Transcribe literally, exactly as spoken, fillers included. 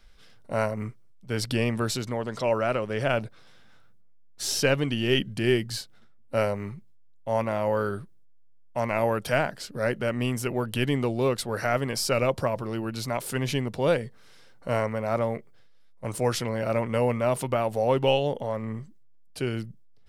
Um, this game versus Northern Colorado, they had seventy-eight digs um, on our on our attacks, right? That means that we're getting the looks, we're having it set up properly, we're just not finishing the play. Um, and I don't, unfortunately, I don't know enough about volleyball on to